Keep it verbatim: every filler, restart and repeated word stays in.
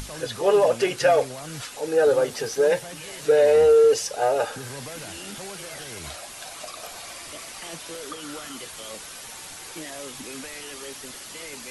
There's quite a lot of detail on the elevators there. There's uh, absolutely wonderful. You know, Roberta was a very, very